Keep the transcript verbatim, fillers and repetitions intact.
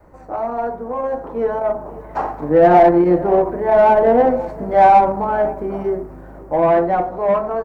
Aduokie, vėlydų prie alės nematys, o ne plonos